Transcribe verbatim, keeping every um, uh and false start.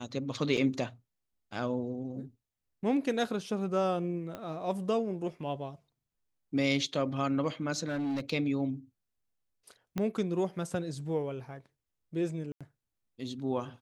هتبقى فاضي امتى؟ او ممكن اخر الشهر ده ن- افضى ونروح مع بعض. ماشي، طب هنروح مثلا كام يوم؟ ممكن نروح مثلا اسبوع ولا حاجة، بإذن الله. اسبوع.